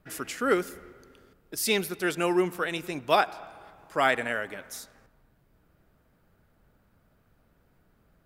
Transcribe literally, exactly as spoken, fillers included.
For truth, it seems that there's no room for anything but pride and arrogance.